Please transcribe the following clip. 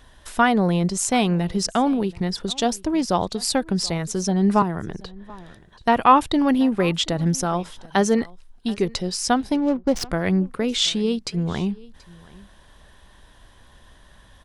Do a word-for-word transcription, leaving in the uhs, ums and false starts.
finally into saying that his own weakness was just the result of circumstances and environment. That often when he raged at himself, as an egotist, something would whisper ingratiatingly,